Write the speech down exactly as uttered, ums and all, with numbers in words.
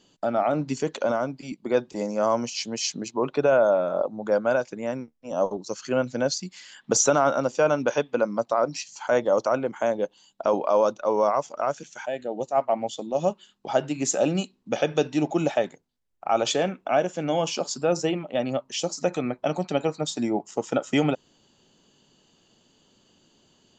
انا عندي فك انا عندي بجد يعني، اه مش مش مش بقول كده مجاملة يعني او تفخيرا في نفسي. بس انا ع- انا فعلا بحب لما اتعلمش في حاجة او اتعلم حاجة، او او أد- او أعف- اعافر في حاجة واتعب عم اوصل لها، وحد يجي يسألني بحب اديله كل حاجة. علشان عارف ان هو الشخص ده زي ما يعني الشخص ده كان مك- انا كنت مكانه في نفس اليوم، في, في في يوم